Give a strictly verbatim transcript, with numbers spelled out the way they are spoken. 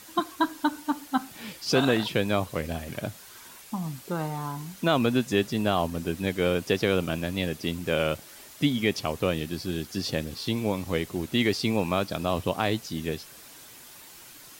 升了一圈要回来了。嗯，对啊。那我们就直接进到我们的那个家家的蛮难念的经的第一个桥段，也就是之前的新闻回顾。第一个新闻我们要讲到说，埃及的